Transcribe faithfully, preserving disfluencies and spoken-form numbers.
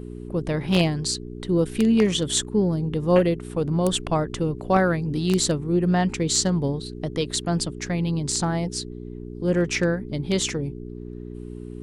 with their hands to a few years of schooling devoted for the most part to acquiring the use of rudimentary symbols at the expense of training in science, literature, and history.